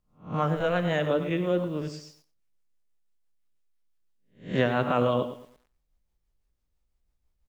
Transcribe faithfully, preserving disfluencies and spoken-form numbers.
masalahnya bagi bagus. Ya kalau